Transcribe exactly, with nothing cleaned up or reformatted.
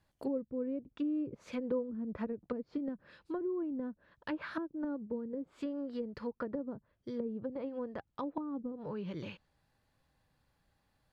ꯀꯣꯔꯄꯣꯔꯦꯠꯀꯤ ꯁꯦꯟꯗꯣꯡ ꯍꯟꯊꯔꯛꯄ ꯑꯁꯤꯅ ꯃꯔꯨꯑꯣꯏꯅ ꯑꯩꯍꯥꯛꯅ ꯕꯣꯅꯁꯁꯤꯡ ꯌꯦꯟꯊꯣꯛꯀꯗꯕ ꯂꯩꯕꯅ ꯑꯩꯉꯣꯟꯗ ꯑꯋꯥꯕ ꯑꯃ ꯑꯣꯏꯍꯜꯂꯦ꯫